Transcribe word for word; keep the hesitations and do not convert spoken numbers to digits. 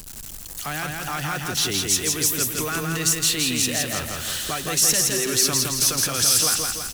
I had, I had the cheese. It was the blandest cheese ever. Like they said that it was some some kind of slap